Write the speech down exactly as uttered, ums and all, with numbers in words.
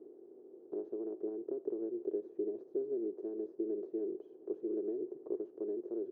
A la segona planta trobem tres finestres de mitjanes dimensions, possiblement corresponents a les